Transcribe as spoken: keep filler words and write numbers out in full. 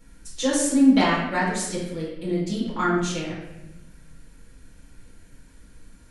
just sitting back rather stiffly in a deep armchair.